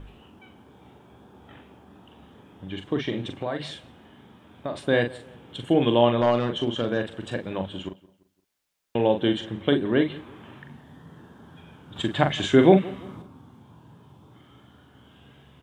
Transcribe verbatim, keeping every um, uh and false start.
and just push it into place. That's there to form the liner liner, it's also there to protect the knot as well. All I'll do to complete the rig is to attach the swivel.